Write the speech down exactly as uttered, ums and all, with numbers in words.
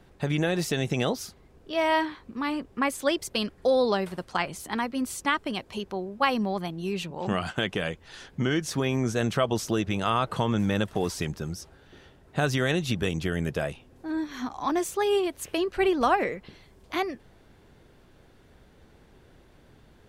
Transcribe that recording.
Have you noticed anything else? Yeah, my, my sleep's been all over the place and I've been snapping at people way more than usual. Right, okay. Mood swings and trouble sleeping are common menopause symptoms. How's your energy been during the day? Uh, honestly, it's been pretty low. And